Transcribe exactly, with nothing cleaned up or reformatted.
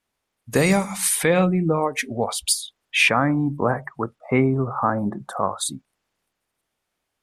They are fairly large wasps, shiny black with pale hind tarsi.